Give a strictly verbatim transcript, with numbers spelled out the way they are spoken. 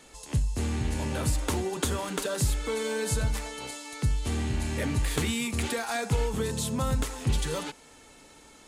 Um das Gute und das Böse. Im Krieg der Algorithmen stirbt